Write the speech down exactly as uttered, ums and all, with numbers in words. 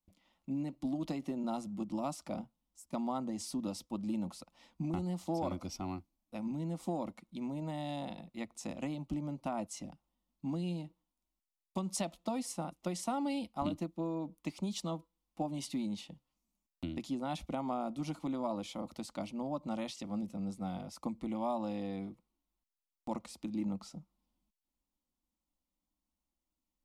Не плутайте нас, будь ласка, з командою Sudas под Linux. Ми а, не форк. Це не те саме. Ми не форк, і ми не, як це, реімплементація. Ми концепт той, той самий, але, mm. типу, технічно повністю інші. Mm. Такі, знаєш, прямо дуже хвилювали, що хтось скаже, ну от, нарешті вони там, не знаю, скомпілювали форк з-під Linux.